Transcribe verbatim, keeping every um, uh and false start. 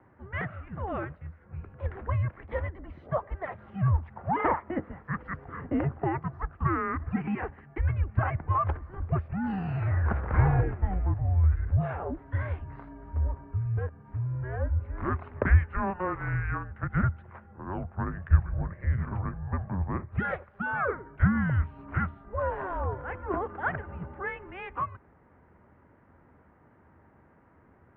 Mascot is the way you're pretending to be stuck in that huge crack. In fact, yeah, and then you dive off into the bush. Wow, thanks. It's me, Germany, young cadet. I'll prank everyone here, remember that? Yes, sir! Yes, yes. Wow, I grew up, I'm gonna be a praying man.